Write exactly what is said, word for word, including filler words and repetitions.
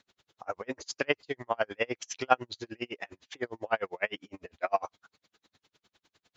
I went stretching my legs clumsily and feel my way in the dark.